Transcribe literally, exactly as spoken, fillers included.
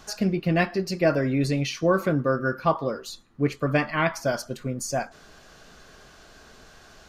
can be connected together using Schwarzenberger couplers, which prevent access between sets.